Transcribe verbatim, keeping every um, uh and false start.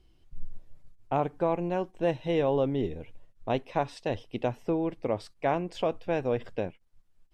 Ar gornel ddeheuol y mur, mae castell gyda thŵr dros gant troedfedd o uchder.